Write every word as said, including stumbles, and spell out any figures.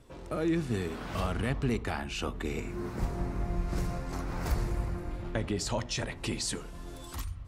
A jövő a replikánsoké. Egész hadsereg készül.